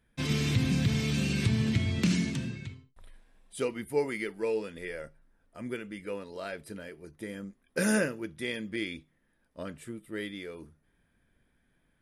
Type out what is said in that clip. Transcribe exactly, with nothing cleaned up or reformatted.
So before we get rolling here, I'm going to be going live tonight with Dan with Dan B on Truth Radio